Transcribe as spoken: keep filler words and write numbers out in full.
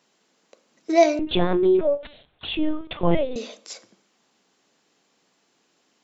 Then Johnny goes to toilet.